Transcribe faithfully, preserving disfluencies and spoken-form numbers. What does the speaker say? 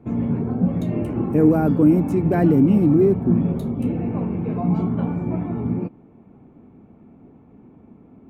Ẹ̀wà àgọ̀yìn ti gbalẹ̀ ní ìlú Èkó.